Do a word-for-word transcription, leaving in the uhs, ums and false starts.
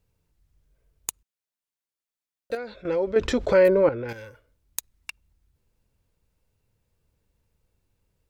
Da na wobetu kwan no ana?